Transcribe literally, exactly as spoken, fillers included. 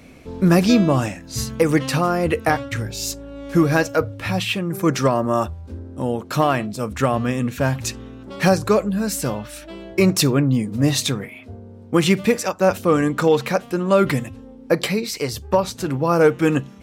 Maggie Myers, a retired actress who has a passion for drama, all kinds of drama in fact, has gotten herself into a new mystery. When she picks up that phone and calls Captain Logan, a case is busted wide open